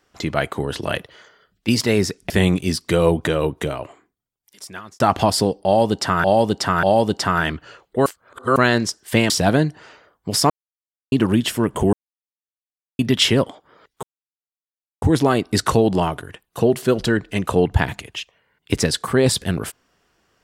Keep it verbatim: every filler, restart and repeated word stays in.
to you by Coors Light. These days, everything is go, go, go. It's nonstop hustle all the time, all the time, all the time. Work, friends, fam, seven. Well, some need to reach for a Coors, need to chill. Coors Light is cold lagered, cold filtered, and cold packaged. It's as crisp and refreshing